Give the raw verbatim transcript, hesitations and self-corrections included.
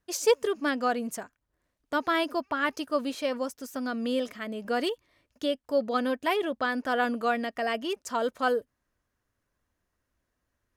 निश्चित रूपमा गरिन्छ! तपाईँको पार्टीको विषयवस्तुसँग मेल खाने गरी केकको बनोटलाई रूपान्तरण गर्नाका लागि छलफल।